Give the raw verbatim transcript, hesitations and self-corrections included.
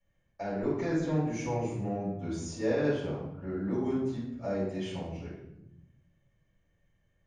À l'occasion du changement de siège, le logotype a été changé.